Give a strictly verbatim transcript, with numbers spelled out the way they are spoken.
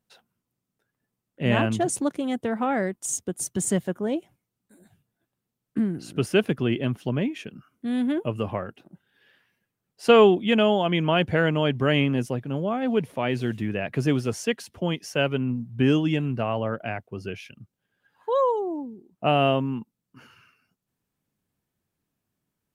And not just looking at their hearts, but specifically? Specifically, inflammation mm-hmm. of the heart. So, you know, I mean, my paranoid brain is like, no, why would Pfizer do that? Because it was a six point seven billion dollars acquisition. Woo! Um,